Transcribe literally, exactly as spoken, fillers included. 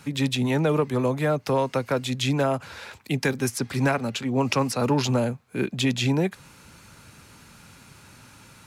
dziedzinie. Neurobiologia to taka dziedzina interdyscyplinarna, czyli łącząca różne dziedziny.